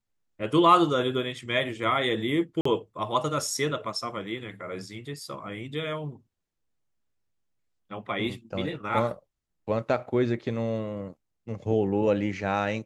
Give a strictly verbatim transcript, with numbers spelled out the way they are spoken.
É do lado dali do Oriente Médio já, e ali, pô, a Rota da Seda passava ali, né, cara? As Índias são, a Índia é um, é um país Então, milenar. quan- quanta coisa que não, não rolou ali já, hein,